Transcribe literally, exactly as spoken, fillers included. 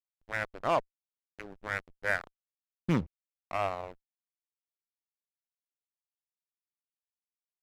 ramping up, it was ramping down. Hmm. Uh,